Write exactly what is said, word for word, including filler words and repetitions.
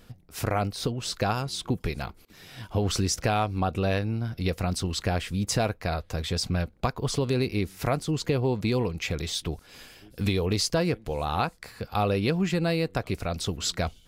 francouzská skupina. Houslistka Madeleine je francouzská Švýcarka, takže jsme pak oslovili i francouzského violončelistu. Violista je Polák, ale jeho žena je taky Francouzka.